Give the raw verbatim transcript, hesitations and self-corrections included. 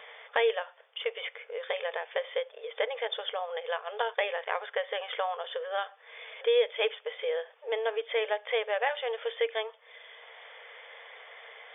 regler, typisk regler, der er fastsat i erstatningsansvarsloven eller andre regler til arbejdsskadesikringsloven osv., det er tabsbaseret. Men når vi taler tab af erhvervsevneforsikring,